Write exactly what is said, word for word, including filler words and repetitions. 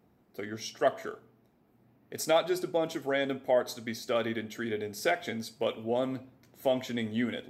So your structure. It's not just a bunch of random parts to be studied and treated in sections, but one functioning unit,